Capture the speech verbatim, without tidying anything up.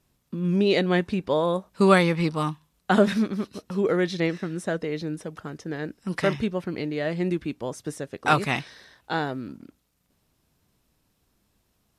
me and my people. Who are your people? Um, who originate from the South Asian subcontinent. Okay. From people from India, Hindu people specifically. Okay. Um,